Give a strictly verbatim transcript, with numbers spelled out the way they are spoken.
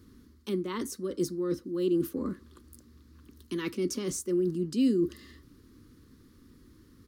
And that's what is worth waiting for. And I can attest that when you do,